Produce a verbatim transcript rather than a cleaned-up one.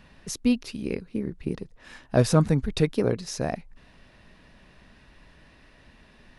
"Speak to you," he repeated. "I have something particular to say."